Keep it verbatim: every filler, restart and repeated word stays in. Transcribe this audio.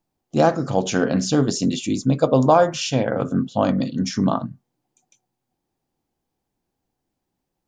The agriculture and service industries make up a large share of employment in Truman.